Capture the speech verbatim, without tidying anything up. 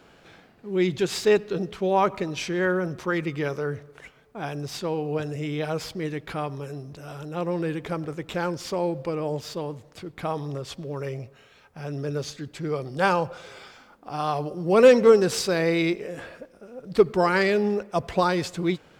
we just sit and talk and share and pray together. And so when he asked me to come, and uh, not only to come to the council, but also to come this morning and minister to him. Now, uh, what I'm going to say to Brian applies to each.